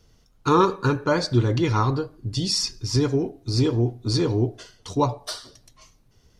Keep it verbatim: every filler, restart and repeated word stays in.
un impasse de la Guérarde, dix, zéro zéro zéro, Troyes